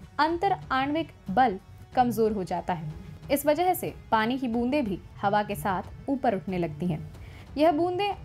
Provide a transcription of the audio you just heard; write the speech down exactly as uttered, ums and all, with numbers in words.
अंतर आणविक बल कमजोर हो जाता है। इस वजह से पानी की बूंदें भी हवा के साथ ऊपर उठने लगती हैं। यह बूंदें